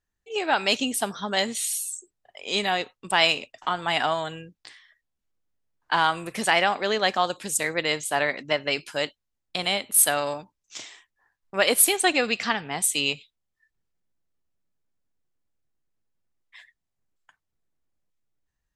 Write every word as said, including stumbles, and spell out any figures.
Thinking about making some hummus, you know, by on my own, um, because I don't really like all the preservatives that are that they put in it. So, but it seems like it would be kind of messy.